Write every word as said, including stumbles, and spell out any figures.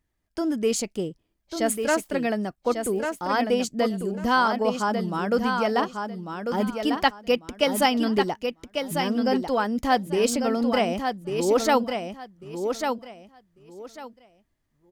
ಮತ್ತೊಂದು ದೇಶಕ್ಕೆ ಶಸ್ತ್ರಾಸ್ತ್ರಗಳನ್ನ ಕೊಟ್ಟು ಆ ದೇಶದಲ್ಲಿ ಯುದ್ಧ ಆಗೋ ಹಾಗ್ ಮಾಡೋದಿದ್ಯಲ್ಲ, ಅದ್ಕಿಂತ ಕೆಟ್ಟ ಕೆಲ್ಸ ಇನ್ನೊಂದಿಲ್ಲ. ಕೆಟ್ಟ ಕೆಲ್ಸ ನಂಗಂತೂ ಅಂಥ ದೇಶಗಳಂದ್ರೆ ರೋಷ ಉಗ್ರೆ ರೋಷ ಉಗ್ರೆ ರೋಷ ಉಗ್ರೆ